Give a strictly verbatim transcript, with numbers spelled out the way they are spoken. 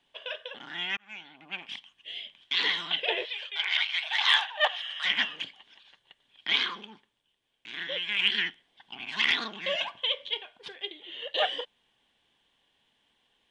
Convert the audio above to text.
I can't breathe.